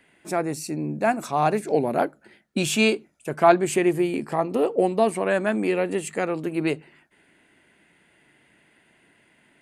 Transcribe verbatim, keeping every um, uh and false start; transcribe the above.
Hadisinden hariç olarak işi işte kalbi şerifi yıkandı, ondan sonra hemen miraca çıkarıldı gibi